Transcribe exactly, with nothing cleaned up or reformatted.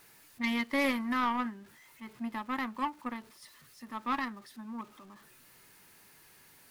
Meie D N A on, et mida parem konkurents, seda paremaks me muutume.